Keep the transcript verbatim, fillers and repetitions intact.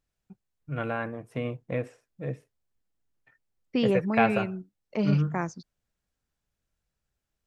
No la dan, sí, es, es, Sí, es es escasa. muy, es Ujú. escaso.